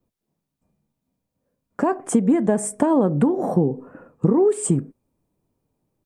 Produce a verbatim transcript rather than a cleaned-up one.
Как тебе достало духу, Руси,